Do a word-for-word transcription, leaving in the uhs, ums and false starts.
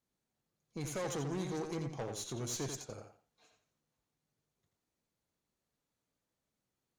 He felt a regal impulse to assist her.